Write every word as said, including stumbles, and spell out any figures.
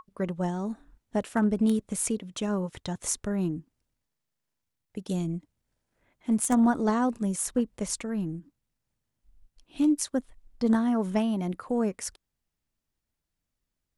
Grid well, that from beneath the seat of Jove doth spring. Begin, and somewhat loudly sweep the string. Hence with denial vain and coy excuse,